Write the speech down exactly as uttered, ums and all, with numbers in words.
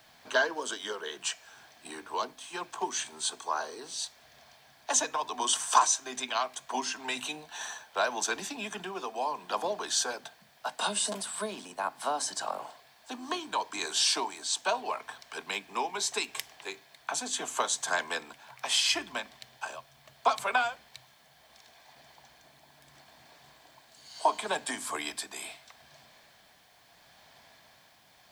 Guy was at your age. You'd want your potion supplies. Is it not the most fascinating art, potion making? Rivals anything you can do with a wand, I've always said. Are potions really that versatile? They may not be as showy as spellwork, but make no mistake, they, as it's your first time in, I should mean, but for now, what can I do for you today?